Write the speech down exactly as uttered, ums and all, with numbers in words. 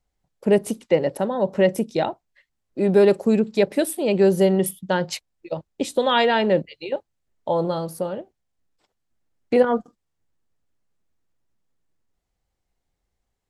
Pratik dene, tamam mı? Pratik yap. Böyle kuyruk yapıyorsun ya, gözlerinin üstünden çıkıyor. İşte ona eyeliner deniyor. Ondan sonra biraz